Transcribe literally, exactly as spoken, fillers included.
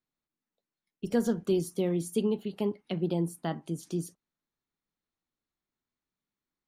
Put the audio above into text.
Because of this, there is significant evidence that this disorder